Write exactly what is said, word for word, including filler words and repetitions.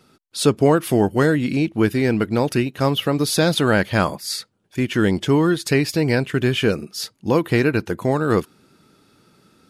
Support for Where You Eat with Ian McNulty comes from the Sazerac House, featuring tours, tasting, and traditions, located at the corner of